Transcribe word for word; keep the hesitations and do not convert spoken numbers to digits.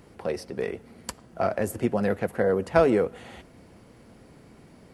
place to be, uh, as the people in the aircraft carrier would tell you.